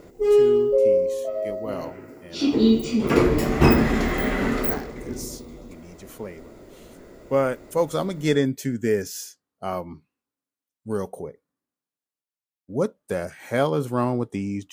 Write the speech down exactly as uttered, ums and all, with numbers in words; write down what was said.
to quiche, get well. And to eat. Because you need your flavor. But folks, I'm gonna get into this um real quick. What the hell is wrong with these